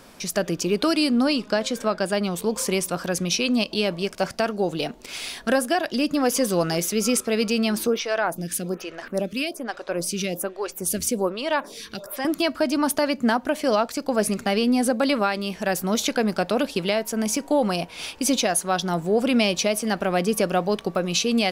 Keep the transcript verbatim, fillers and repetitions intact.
чистоты территории, но и качества оказания услуг в средствах размещения и объектах торговли. В разгар летнего сезона и в связи с проведением в Сочи разных событийных мероприятий, на которые съезжаются гости со всего мира, акцент необходимо ставить на профилактику возникновения заболеваний, разносчиками которых являются насекомые. И сейчас важно вовремя и тщательно проводить обработку помещения